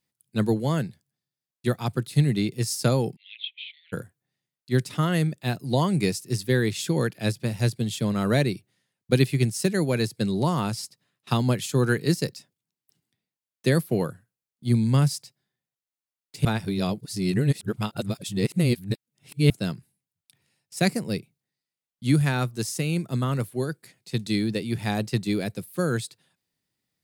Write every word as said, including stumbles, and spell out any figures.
Number one, your opportunity is so much shorter. Your time at longest is very short, as has been shown already. But if you consider what has been lost, how much shorter is it? Therefore, you must give them. Secondly, you have the same amount of work to do that you had to do at the first,